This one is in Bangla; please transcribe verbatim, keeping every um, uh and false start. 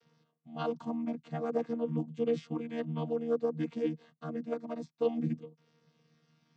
মালখম্বের খেলা দেখানো লোকজনের শরীরের নমনীয়তা দেখে আমি তো একেবারে স্তম্ভিত।